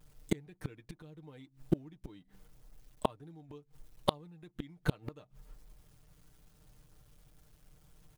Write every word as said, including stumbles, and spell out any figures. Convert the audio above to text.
എന്റെ ക്രെഡിറ്റ് കാർഡുമായി ഓടിപ്പോയി. അതിനു മുമ്പ് അവൻ എന്റെ പിൻ കണ്ടതാ.